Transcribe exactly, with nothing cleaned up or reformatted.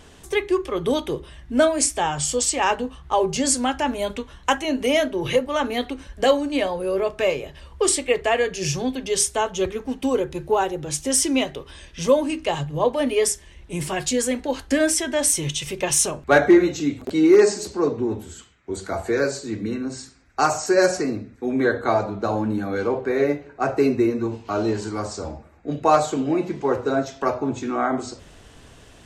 Mostra que o produto não está associado ao desmatamento, atendendo o regulamento da União Europeia. O secretário adjunto de Estado de Agricultura, Pecuária e Abastecimento, João Ricardo Albanês, enfatiza a importância da certificação. Vai permitir que esses produtos, os cafés de Minas, acessem o mercado da União Europeia, atendendo à legislação. Um passo muito importante para continuarmos